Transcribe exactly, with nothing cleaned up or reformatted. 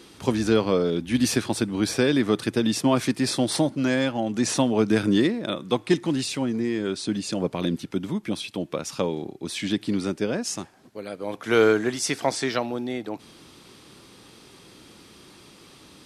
Proviseur euh, du lycée français de Bruxelles, et votre établissement a fêté son centenaire en décembre dernier. Alors, dans quelles conditions est né euh, ce lycée ? On va parler un petit peu de vous, puis ensuite on passera au, au sujet qui nous intéresse. Voilà, donc le, le lycée français Jean Monnet, donc